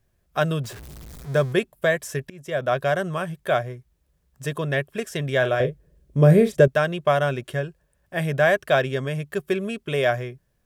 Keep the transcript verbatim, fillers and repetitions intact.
Anuj the big fat city जे अदाकारनि मां हिकु आहे, जेको नेटफ्लिक्स इंडिया लाइ महेश दत्तानी पारां लिखियलु ऐं हिदायतकारीअ में हिकु फ़िल्मी प्ले आहे।